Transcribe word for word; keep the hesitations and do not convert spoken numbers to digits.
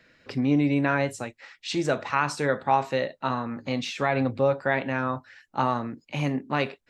community nights. Like she's a pastor, a prophet, um, and she's writing a book right now. Um, and like